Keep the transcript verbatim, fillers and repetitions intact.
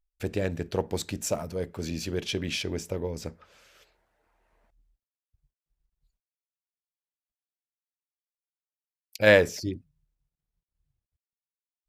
Effettivamente è troppo schizzato, è così, si percepisce questa cosa. Eh sì.